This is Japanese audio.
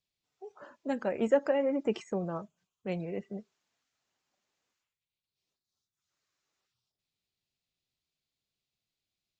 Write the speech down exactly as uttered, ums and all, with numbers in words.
なんか居酒屋で出てきそうなメニューですね。